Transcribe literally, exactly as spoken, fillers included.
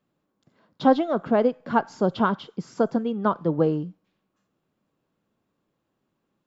charging a credit card surcharge is certainly not the way